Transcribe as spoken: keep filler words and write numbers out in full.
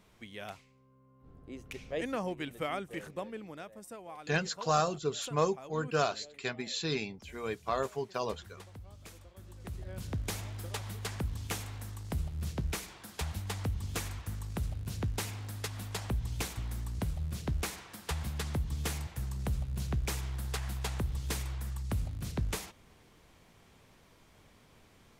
إنه بالفعل في خضم المنافسة وعلى dense clouds of smoke or dust can be seen through a powerful telescope.